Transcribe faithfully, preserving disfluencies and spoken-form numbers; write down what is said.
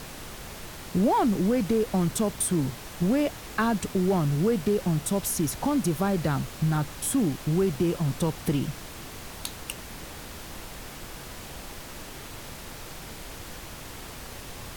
one wey dey on top two wey add one wey dey on top six come divide am na two wey dey on top three.